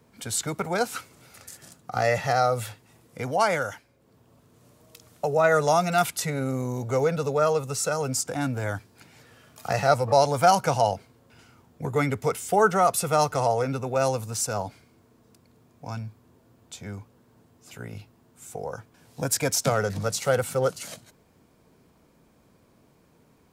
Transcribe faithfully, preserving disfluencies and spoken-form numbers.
to scoop it with, I have a wire. A wire long enough to go into the well of the cell and stand there. I have a bottle of alcohol. We're going to put four drops of alcohol into the well of the cell. One, two, three, four. Let's get started. Let's try to fill it.